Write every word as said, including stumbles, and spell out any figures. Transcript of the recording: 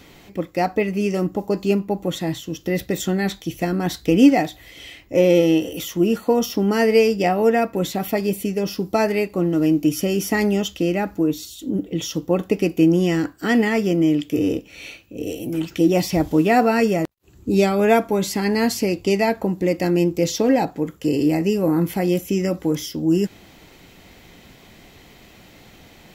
porque ha perdido en poco tiempo pues a sus tres personas quizá más queridas, eh, su hijo, su madre, y ahora pues ha fallecido su padre con noventa y seis años, que era pues el soporte que tenía Ana y en el que, eh, en el que ella se apoyaba, y, a, y ahora pues Ana se queda completamente sola porque, ya digo, han fallecido pues su hijo